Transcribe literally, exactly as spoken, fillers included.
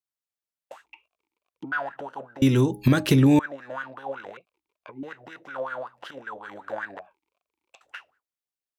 Odilo ma kilwongo ni nwambole, awobi dit loyo cilo wa Uganda.